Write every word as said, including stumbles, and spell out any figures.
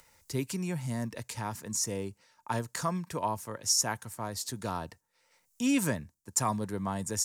Take in your hand a calf and say, I have come to offer a sacrifice to God. Even, the Talmud reminds us,